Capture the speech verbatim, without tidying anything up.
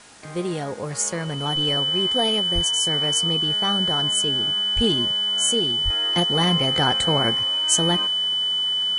Video or sermon audio replay of this service may be found on c p c atlanta dot org. Select